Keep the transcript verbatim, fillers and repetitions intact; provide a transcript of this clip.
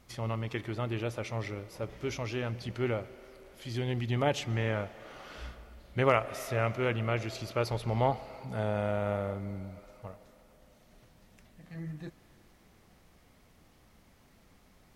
Si on en met quelques-uns, déjà, ça change, ça peut changer un petit peu la physionomie du match, mais, euh, mais voilà, c'est un peu à l'image de ce qui se passe en ce moment. Euh, voilà.